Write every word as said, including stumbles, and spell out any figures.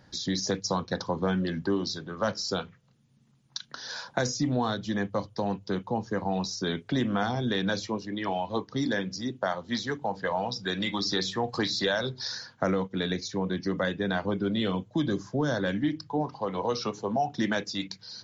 sur sept cent quatre-vingt mille doses de vaccins. À six mois d'une importante conférence climat, les Nations Unies ont repris lundi par visioconférence des négociations cruciales, alors que l'élection de Joe Biden a redonné un coup de fouet à la lutte contre le réchauffement climatique.